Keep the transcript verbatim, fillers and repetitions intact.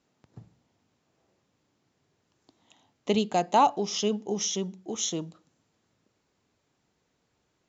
три кота ушиб ушиб ушиб